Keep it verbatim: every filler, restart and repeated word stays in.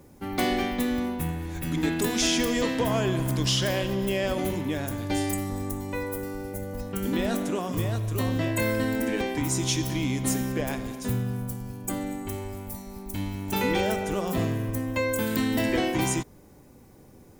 Гнетущую боль в душе не унять. Метро, метро, две тысячи тридцать пять. Метро, две тысячи